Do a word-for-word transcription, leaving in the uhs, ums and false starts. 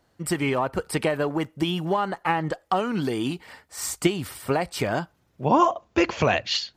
interview I put together with the one and only Steve Fletcher. What? Big Fletch?